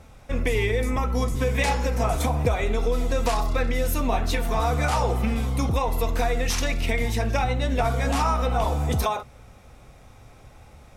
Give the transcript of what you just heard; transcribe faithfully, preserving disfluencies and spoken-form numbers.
B immer gut bewertet hat. Top, deine Runde warf bei mir so manche Frage auf. Hm, du brauchst doch keinen Strick, häng ich an deinen langen Haaren auf. Ich trag